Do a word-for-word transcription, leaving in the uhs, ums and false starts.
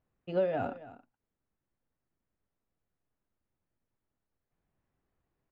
一个人。